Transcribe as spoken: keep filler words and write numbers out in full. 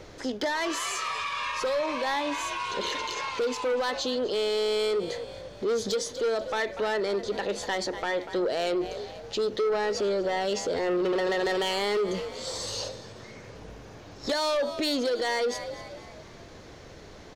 Okay guys, so guys, thanks for watching, and this is just uh, part one, and kita-kits tayo sa part two, and three, two, one, see you guys, and yo, peace you guys.